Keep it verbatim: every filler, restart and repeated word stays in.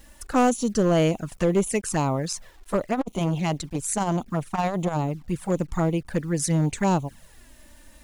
This caused a delay of thirty-six hours, for everything had to be sun or fire dried before the party could resume travel.